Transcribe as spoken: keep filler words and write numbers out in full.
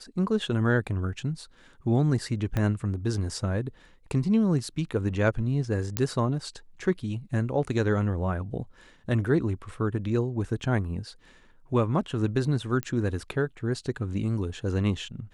English and American merchants, who only see Japan from the business side, continually speak of the Japanese as dishonest, tricky, and altogether unreliable, and greatly prefer to deal with the Chinese, who have much of the business virtue that is characteristic of the English as a nation,